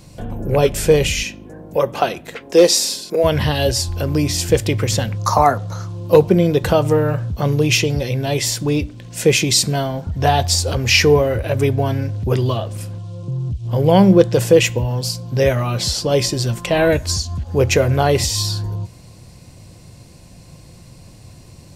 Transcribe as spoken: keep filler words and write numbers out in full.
whitefish, or pike. This one has at least fifty percent carp. Opening the cover, unleashing a nice sweet fishy smell that's I'm sure everyone would love. Along with the fish balls, there are slices of carrots, which are nice